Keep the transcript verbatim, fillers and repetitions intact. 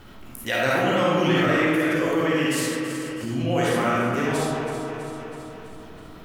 Ja, dat vond ik wel moeilijk. Ik vind het ook wel weer iets moois, maar dit was